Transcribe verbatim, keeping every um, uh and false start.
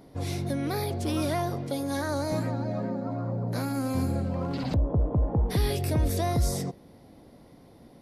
It might be helping out. uh, I confess